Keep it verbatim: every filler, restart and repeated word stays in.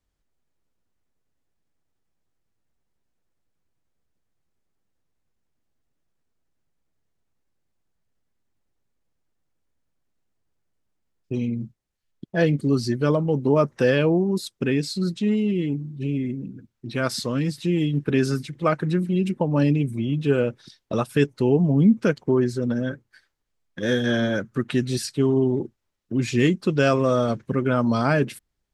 Sim. É, inclusive ela mudou até os preços de, de, de ações de empresas de placa de vídeo, como a Nvidia, ela afetou muita coisa, né? É, porque diz que o, o jeito dela programar é